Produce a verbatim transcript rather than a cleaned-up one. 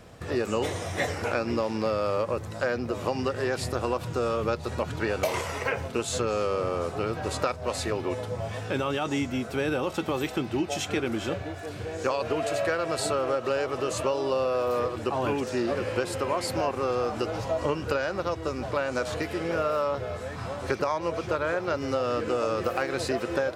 één nul. En dan uh, het einde van de eerste helft uh, werd het nog twee nul. Dus uh, de, de start was heel goed. En dan ja, die, die tweede helft, het was echt een doeltjeskermis, hè? Ja, doeltjeskermis. Uh, wij blijven dus wel uh, de ploeg die het beste was. Maar uh, de, hun trainer had een kleine herschikking uh, gedaan op het terrein. En uh, de, de agressiviteit